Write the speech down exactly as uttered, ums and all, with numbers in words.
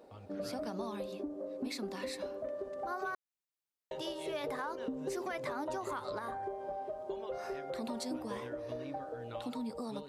小感冒而已，没什么大事。妈妈，低血糖，吃块糖就好了。彤彤真乖。彤彤，你饿了